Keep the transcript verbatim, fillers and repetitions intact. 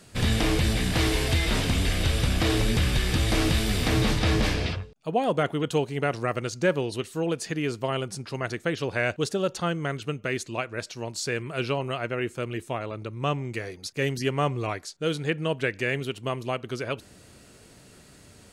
A while back we were talking about Ravenous Devils, which for all its hideous violence and traumatic facial hair, was still a time management based light restaurant sim, a genre I very firmly file under mum games. Games your mum likes. Those and hidden object games, which mums like because it helps